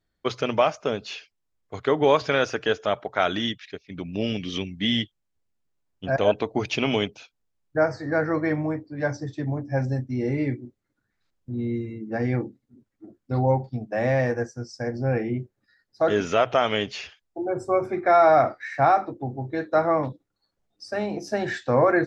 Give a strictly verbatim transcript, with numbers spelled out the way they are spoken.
Gostando bastante. Porque eu gosto, né, dessa questão apocalíptica, fim do mundo, zumbi. Então É, eu tô curtindo muito. já, já joguei muito, já assisti muito Resident Evil, e aí eu, The Walking Dead, essas séries aí. Só que Exatamente. começou a ficar chato, pô, porque tava sem, sem história,